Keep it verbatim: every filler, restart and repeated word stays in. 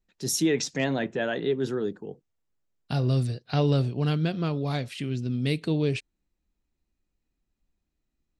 to see it expand like that, I, it was really cool. I love it. I love it. When I met my wife, she was the Make-A-Wish